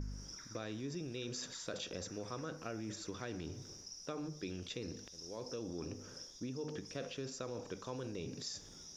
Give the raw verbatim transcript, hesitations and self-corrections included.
By using names such as Muhammad Arif Suhaimi, Thum Ping Chin and Walter Woon, we hope to capture some of the common names.